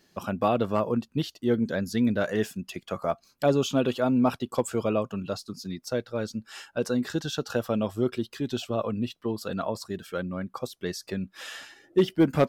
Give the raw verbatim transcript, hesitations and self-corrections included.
noch ein Bade war und nicht irgendein singender Elfen-TikToker. Also schnallt euch an, macht die Kopfhörer laut und lasst uns in die Zeit reisen, als ein kritischer Treffer noch wirklich kritisch war und nicht bloß eine Ausrede für einen neuen Cosplay-Skin. Ich bin Patrick